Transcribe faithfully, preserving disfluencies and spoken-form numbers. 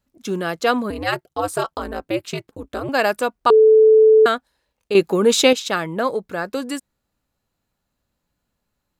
जूनाच्या म्हयन्यांत असो अनपेक्षीत उटंगराचो पावस ना एकुणशे श्याण्णव उपरांतूच दिस